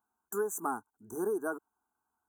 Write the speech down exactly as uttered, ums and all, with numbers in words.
ट्रेसमा धेरै